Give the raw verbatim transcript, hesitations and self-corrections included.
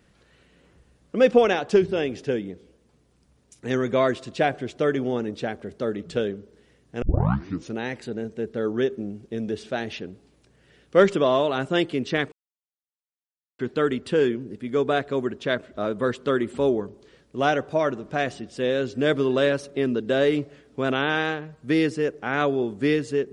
Let me point out two things to you in regards to chapters thirty-one and chapter thirty-two. And it's an accident that they're written in this fashion. First of all, I think in chapter thirty-two, if you go back over to chapter uh, verse thirty-four, the latter part of the passage says, "Nevertheless, in the day when I visit, I will visit